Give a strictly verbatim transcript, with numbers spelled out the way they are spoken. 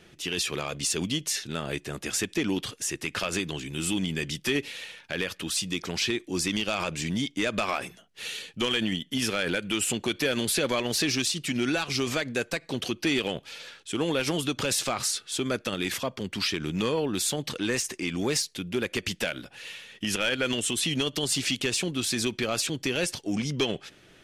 tirés sur l'Arabie Saoudite. L'un a été intercepté, l'autre s'est écrasé dans une zone inhabitée. Alerte aussi déclenchée aux Émirats Arabes Unis et à Bahreïn. Dans la nuit, Israël a de son côté annoncé avoir lancé, je cite, une large vague d'attaques contre Téhéran. Selon l'agence de presse Fars, ce matin, les frappes ont touché le nord, le centre, l'est et l'ouest de la capitale. Israël annonce aussi une intensification de ses opérations terrestres au Liban.